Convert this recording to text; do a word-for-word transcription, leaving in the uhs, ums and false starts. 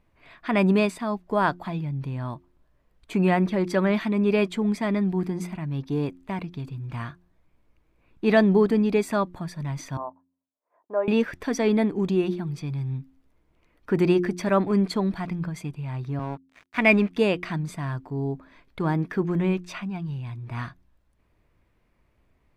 하나님의 사업과 관련되어 중요한 결정을 하는 일에 종사하는 모든 사람에게 따르게 된다. 이런 모든 일에서 벗어나서 널리 흩어져 있는 우리의 형제는 그들이 그처럼 은총 받은 것에 대하여 하나님께 감사하고 또한 그분을 찬양해야 한다.